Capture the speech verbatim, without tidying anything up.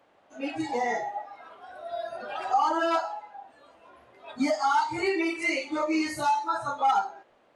meeting है और ये आखिरी मीटिंग, क्योंकि ये सातवां संवाद